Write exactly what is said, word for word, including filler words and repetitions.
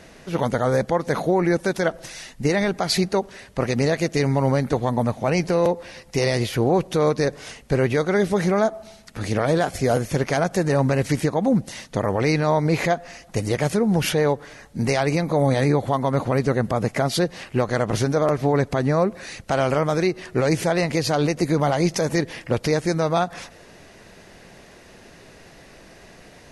eso cuando acabe el deporte, Julio, etcétera, dieran el pasito, porque mira que tiene un monumento Juan Gómez Juanito, tiene allí su busto, tiene, pero yo creo que Fuengirola, Fuengirola y las ciudades cercanas tendrían un beneficio común. Torremolinos, Mijas, tendría que hacer un museo de alguien como mi amigo Juan Gómez Juanito, que en paz descanse, lo que representa para el fútbol español, para el Real Madrid, lo hizo alguien que es atlético y malaguista, es decir, lo estoy haciendo más